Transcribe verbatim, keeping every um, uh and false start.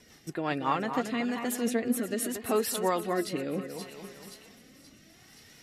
was going on at the time that this was written. So this is post-World War Two.